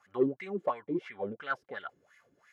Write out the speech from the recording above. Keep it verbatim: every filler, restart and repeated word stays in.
दोन तीन फावटी शिवण क्लास केला.